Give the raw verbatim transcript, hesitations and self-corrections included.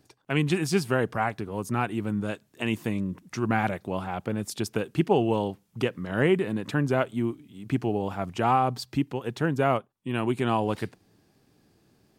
I mean, it's just very practical. It's not even that anything dramatic will happen. It's just that people will get married, and it turns out you, you people will have jobs. People, it turns out, you know, we can all look at